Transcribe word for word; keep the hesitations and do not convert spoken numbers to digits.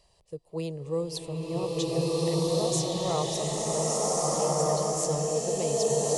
The queen rose from the armchair and, crossing her arms on her breast, gazed at her son with amazement.